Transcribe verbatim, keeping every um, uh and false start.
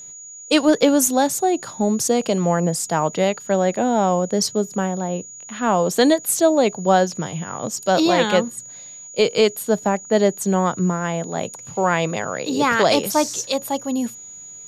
It was it was less like homesick and more nostalgic for like, oh, this was my like house, and it still like was my house, but yeah. like it's it, it's the fact that it's not my like primary yeah, place. Yeah, it's like it's like when you